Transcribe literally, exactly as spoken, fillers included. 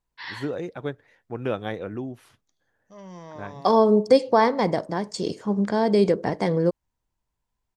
rưỡi à quên, một nửa ngày ở Louvre đấy. Ôm tiếc quá mà đợt đó chị không có đi được bảo tàng luôn.